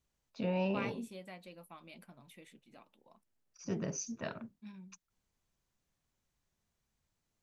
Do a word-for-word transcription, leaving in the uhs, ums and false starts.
花一些在这个方面可能确实比较多。是的是的。嗯。